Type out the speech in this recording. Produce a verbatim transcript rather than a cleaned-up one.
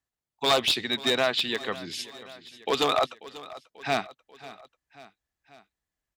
kolay bir şekilde diğer her şeyi yakabiliriz. O zaman ad ha.